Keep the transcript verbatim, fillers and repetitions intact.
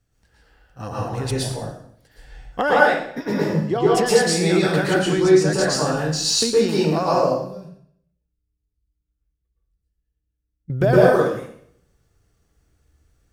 um, on his part. All right. Y'all, Y'all text, text me on the Country Please and text line. Speaking of Beverly.